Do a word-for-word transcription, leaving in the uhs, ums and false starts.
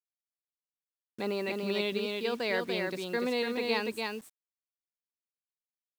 Many in the Many community, in the community feel they are being discriminated, discriminated against, against